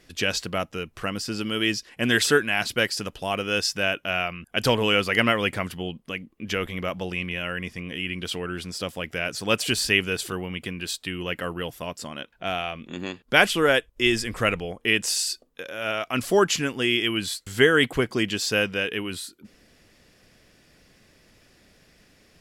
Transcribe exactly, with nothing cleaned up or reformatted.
jest about the premises of movies, and there's certain aspects to the plot of this that um I told Julio, I was like, I'm not really comfortable like joking about bulimia or anything, eating disorders and stuff like that, so let's just save this for when we can just do like our real thoughts on it. um mm-hmm. Bachelorette is incredible. It's uh unfortunately it was very quickly just said that it was